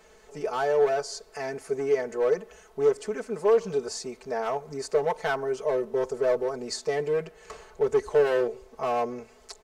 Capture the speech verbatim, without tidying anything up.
the iOS and for the Android. We have two different versions of the Seek now. These thermal cameras are both available in the standard, what they call um,